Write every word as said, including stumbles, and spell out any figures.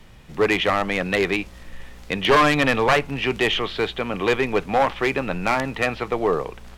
British Army and Navy, enjoying an enlightened judicial system and living with more freedom than nine-tenths of the world.